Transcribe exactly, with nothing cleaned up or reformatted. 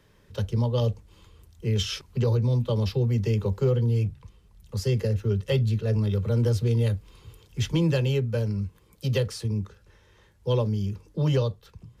Ki magát, és ugye, ahogy mondtam, a Sóvidék, a környék, a Székelyföld egyik legnagyobb rendezvénye, és minden évben igyekszünk valami újat,